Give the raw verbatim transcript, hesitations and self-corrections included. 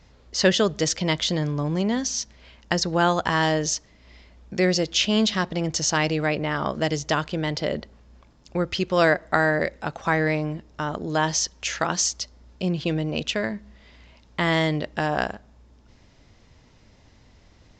social disconnection and loneliness, as well as there's a change happening in society right now that is documented where people are, are acquiring uh, less trust in human nature and uh,